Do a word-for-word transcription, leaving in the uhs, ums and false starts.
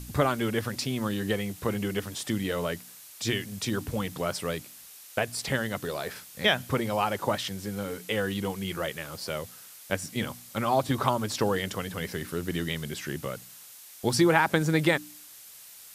put onto a different team or you're getting put into a different studio, like to to your point, Bless, like that's tearing up your life and yeah. putting a lot of questions in the air you don't need right now. So that's, you know, an all too common story in twenty twenty-three for the video game industry, but we'll see what happens. And again,